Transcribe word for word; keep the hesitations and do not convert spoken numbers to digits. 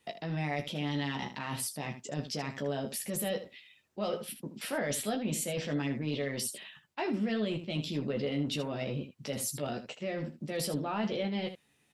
Americana aspect of Jackalopes? Because, well, f- first, let me say for my readers, I really think you would enjoy this book. There, there's a lot in it